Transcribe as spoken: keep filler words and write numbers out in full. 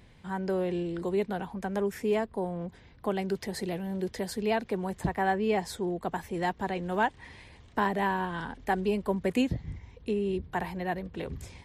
trabajando el Gobierno de la Junta de Andalucía con, con la industria auxiliar, una industria auxiliar que muestra cada día su capacidad para innovar, para también competir y para generar empleo.